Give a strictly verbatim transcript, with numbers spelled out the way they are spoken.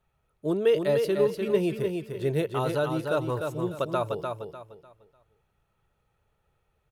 उनमें ऐसे लोग भी नहीं थे जिन्हें आज़ादी का मफ़हूम पता हो।